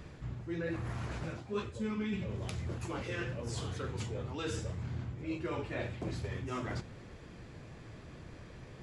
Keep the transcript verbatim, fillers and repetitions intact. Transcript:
Bring that foot to me, to my hip, circle squat. Now listen, Nico K, young guys.